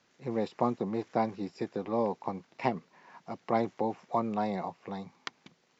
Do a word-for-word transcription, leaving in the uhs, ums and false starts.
In response to Miz Tan he said the law of contempt applies both online and offline